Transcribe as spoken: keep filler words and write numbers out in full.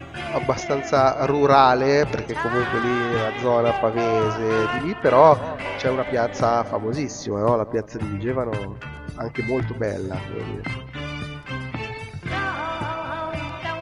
abbastanza rurale, perché comunque lì è la zona pavese di lì, però c'è una piazza famosissima, no? La piazza di Vigevano, anche molto bella, devo dire.